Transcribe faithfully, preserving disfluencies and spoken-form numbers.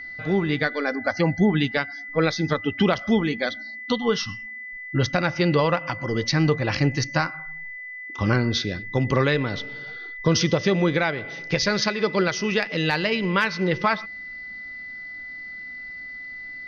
pública, con la educación pública, con las infraestructuras públicas. Todo eso lo están haciendo ahora aprovechando que la gente está con ansia, con problemas, con situación muy grave, que se han salido con la suya en la ley más nefasta.